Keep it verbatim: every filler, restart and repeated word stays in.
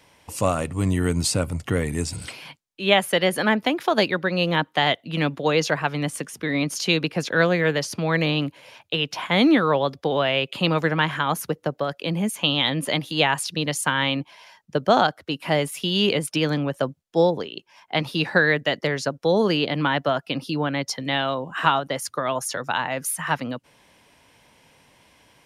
when you're in the seventh grade, isn't it? Yes, it is. And I'm thankful that you're bringing up that, you know, boys are having this experience too, because earlier this morning, a ten-year-old boy came over to my house with the book in his hands, and he asked me to sign the book because he is dealing with a bully, and he heard that there's a bully in my book, and he wanted to know how this girl survives having a